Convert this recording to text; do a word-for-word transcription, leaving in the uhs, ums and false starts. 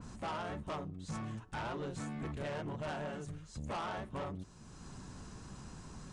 five humps. Alice the camel has five humps.